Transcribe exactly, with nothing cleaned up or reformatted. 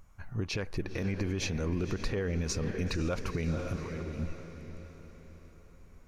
rejected any division of libertarianism into left-wing and right-wing.